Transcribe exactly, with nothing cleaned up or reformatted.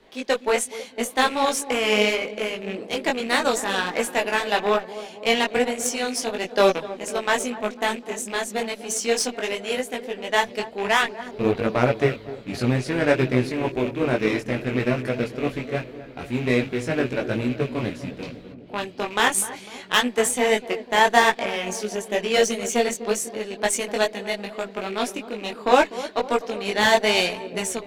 Quito, pues estamos eh, em, encaminados a esta gran labor en la prevención, sobre todo. Es lo más importante, es más beneficioso prevenir esta enfermedad que curar. Por otra parte, hizo mención a la detención oportuna de esta enfermedad catastrófica a fin de empezar el tratamiento con éxito. Cuanto más antes sea detectada en sus estadios iniciales, pues el paciente va a tener mejor pronóstico y mejor oportunidad de, de socorro.